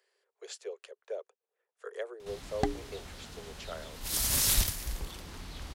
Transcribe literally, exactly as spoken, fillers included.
was still kept up, for everyone felt an interest in the child.